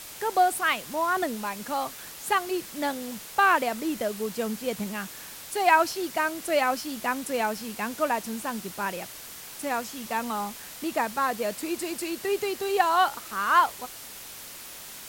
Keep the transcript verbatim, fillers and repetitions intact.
搁无使满两万块，送你两百粒立德牛樟这糖啊！最后四天，最后四天，最后四天，搁来剩送一百粒。最后四天哦，你家把着吹吹吹，对对对哦，好。